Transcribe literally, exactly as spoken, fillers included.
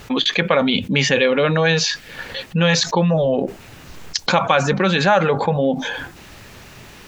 digamos que para mí, mi cerebro no es, no es como capaz de procesarlo, como